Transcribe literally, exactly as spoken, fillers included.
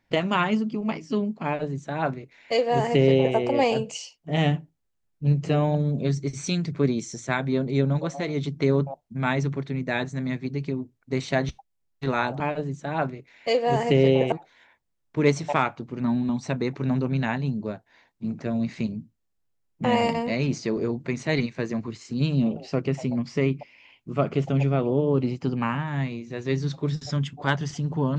até mais do que um mais um, quase, sabe? Exa- Você. Exatamente. É. Então, eu, eu sinto por isso, sabe? Eu, eu não gostaria de ter o- mais oportunidades na minha vida que eu deixar de lado, quase, sabe? Exa- Você, por esse fato, por não, não saber, por não dominar a língua. Então, enfim. É, É, é isso, eu, eu pensaria em fazer um cursinho, só que assim, não sei, va- questão de valores e tudo mais. Às vezes os cursos são tipo quatro, cinco anos.